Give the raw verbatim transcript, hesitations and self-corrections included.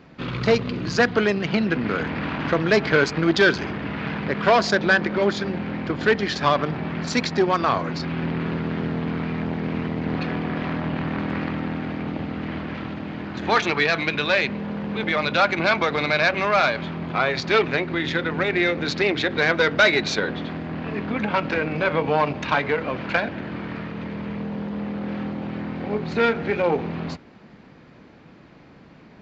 Take Zeppelin Hindenburg from Lakehurst, New Jersey, across Atlantic Ocean to Friedrichshafen, sixty-one hours. It's fortunate we haven't been delayed. We'll be on the dock in Hamburg when the Manhattan arrives. I still think we should have radioed the steamship to have their baggage searched. A good hunter never warned tiger of trap. Observe below.